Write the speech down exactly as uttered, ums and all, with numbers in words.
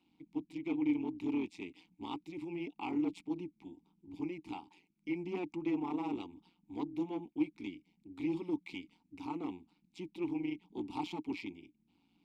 পত্রিকাগুলির মধ্যে রয়েছে মাতৃভূমি আর্লচ প্রদীপ্য, Vanitha, India today Malayalam, Madhyamam weekly, গৃহলক্ষ্মী, ধানম, চিত্রভূমি ও ভাষাপোষিনী।